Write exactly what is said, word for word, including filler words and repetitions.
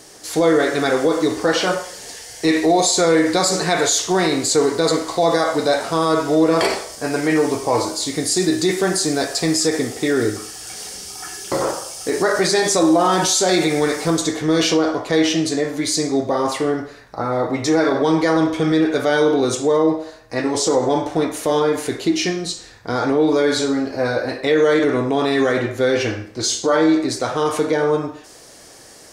flow rate no matter what your pressure. It also doesn't have a screen, so it doesn't clog up with that hard water and the mineral deposits. You can see the difference in that ten second period. It represents a large saving when it comes to commercial applications in every single bathroom. Uh, we do have a one gallon per minute available as well, and also a one point five for kitchens, uh, and all of those are in uh, an aerated or non-aerated version. The spray is the half a gallon.